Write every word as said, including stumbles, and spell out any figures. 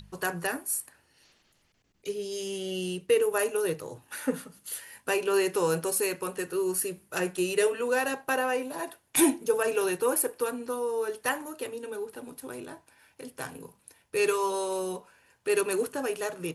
o tap dance, y, pero bailo de todo. Bailo de todo. Entonces, ponte tú, si hay que ir a un lugar a- para bailar, yo bailo de todo, exceptuando el tango, que a mí no me gusta mucho bailar el tango. Pero, pero me gusta bailar de